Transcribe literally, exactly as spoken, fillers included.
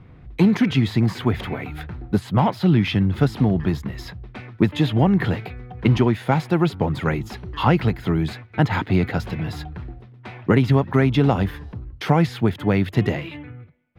Introducing SwiftWave, the smart solution for small business. With just one click, enjoy faster response rates, high click-throughs, and happier customers. Ready to upgrade your life? Try SwiftWave today.